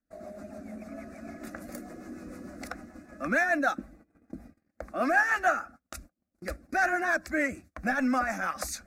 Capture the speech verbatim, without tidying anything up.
Amanda! Amanda! You better not be! Not in my house.